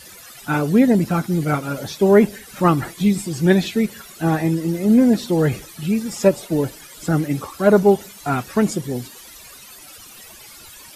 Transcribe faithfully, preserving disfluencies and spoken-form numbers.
Uh, we're going to be talking about a, a story from Jesus' ministry, uh, and, and in this story, Jesus sets forth some incredible uh, principles